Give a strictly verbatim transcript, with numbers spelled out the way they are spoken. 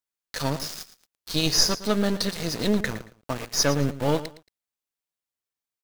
because he supplemented his income by selling old